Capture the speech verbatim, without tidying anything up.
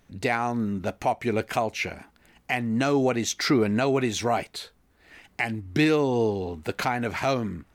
down the popular culture and know what is true and know what is right and build the kind of home